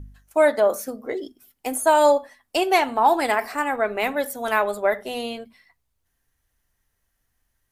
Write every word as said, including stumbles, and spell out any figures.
for adults who grieve. And so in that moment, I kind of remembered to when I was working